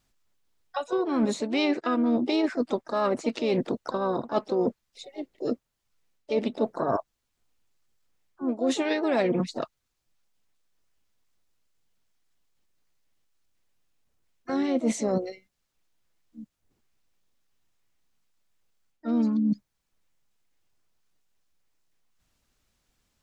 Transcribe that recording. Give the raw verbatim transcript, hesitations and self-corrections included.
あ、そうなんです。ビーフ、あの、ビーフとか、チキンとか、あと、シュリンプ、エビとか、うん、ご種類ぐらいありました。ないですよね。うん。